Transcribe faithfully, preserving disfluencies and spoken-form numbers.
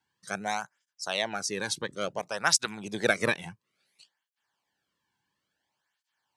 karena saya masih respect ke Partai Nasdem gitu kira-kira ya.